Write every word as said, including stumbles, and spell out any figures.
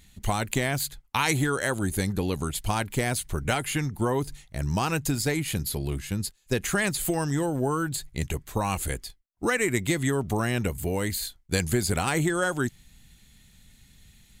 podcast? I Hear Everything delivers podcast production, growth, and monetization solutions that transform your words into profit. Ready to give your brand a voice? Then visit I Hear Everything.